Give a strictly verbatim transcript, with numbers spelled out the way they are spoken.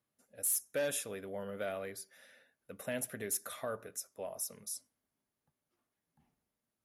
Especially the warmer valleys, the plants produce carpets of blossoms.